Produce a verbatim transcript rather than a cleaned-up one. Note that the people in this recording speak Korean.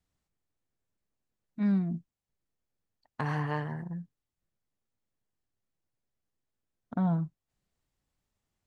음. 아, 어.